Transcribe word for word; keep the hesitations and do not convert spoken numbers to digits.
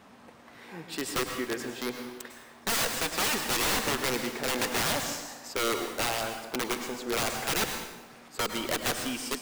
She's so cute, isn't she? Yeah, so today's video, we're going to be cutting the grass. So uh, it's been a week since we last cut it. So the F S E six